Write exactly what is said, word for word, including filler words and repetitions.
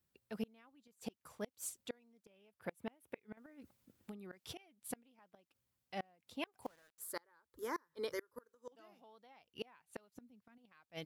okay, now we just take clips during the day of Christmas. But remember when you were a kid, somebody had like a camcorder set up. Yeah. And it, they recorded the whole the day. The whole day. Yeah. So if something funny happened,